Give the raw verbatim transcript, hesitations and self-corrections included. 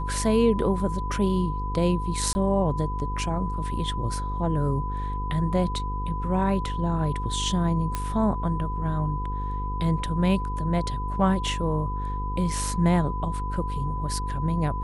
sailed over the tree, Davy saw that the trunk of it was hollow, and that a bright light was shining far underground, and to make the matter quite sure, a smell of cooking was coming up.